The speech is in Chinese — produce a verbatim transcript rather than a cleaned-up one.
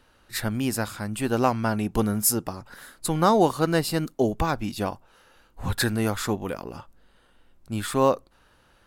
沉迷在韩剧的浪漫里不能自拔，总拿我和那些欧巴比较，我真的要受不了了。你说